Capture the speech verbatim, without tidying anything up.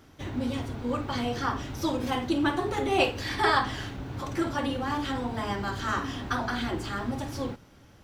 ไม่อยากจะพูดไปค่ะสูตรนั้นกินมาตั้งแต่เด็กค่ะคือพอดีว่าทางโรงแรมอะค่ะเอาอาหารช้างมาจากสูตร